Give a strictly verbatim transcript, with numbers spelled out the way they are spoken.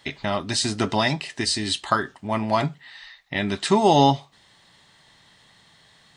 Now this is the blank. This is part one one. And the tool